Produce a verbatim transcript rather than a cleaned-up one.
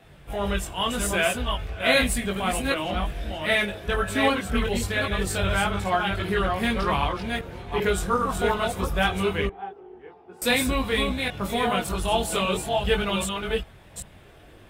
Performance on the set and see the final film, and there were two hundred people standing on the set of Avatar, and you could hear a pin drop because her performance was that movie. Same movie performance was also given on